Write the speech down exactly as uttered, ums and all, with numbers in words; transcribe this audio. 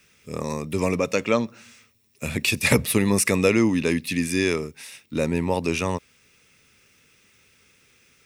euh, devant le Bataclan, euh, qui était absolument scandaleux, où il a utilisé euh, la mémoire de gens